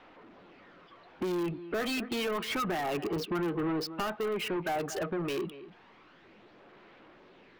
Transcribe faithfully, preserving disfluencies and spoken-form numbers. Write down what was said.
The Bertie Beetle show bag is one of the most popular show bags ever made.